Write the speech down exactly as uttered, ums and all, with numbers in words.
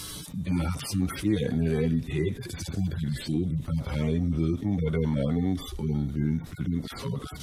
nahezu schwer. In der Realität ist es natürlich so, die Parteien wirken bei der Meinungs- und Willensbildungsforschung